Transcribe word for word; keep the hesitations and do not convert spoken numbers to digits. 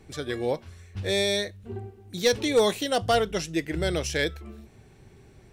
εισαγωγό, ε, γιατί όχι να πάρει το συγκεκριμένο set